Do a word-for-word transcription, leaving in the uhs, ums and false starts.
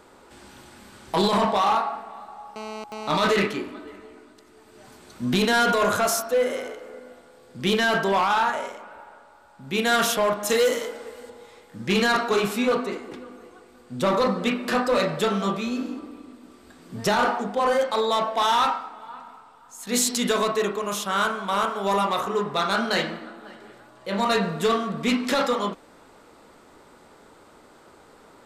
আল্লাহ পাক আমাদেরকে বিনা দরখাস্তে, বিনা দোয়ায়, বিনা শর্তে, বিনা কৈফিয়তে জগৎ বিখ্যাত একজন নবী, যার উপরে আল্লাহ পাক সৃষ্টি জগতের কোন শান মান ওয়ালা মাখলুক বানান নাই, এমন একজন বিখ্যাত নবী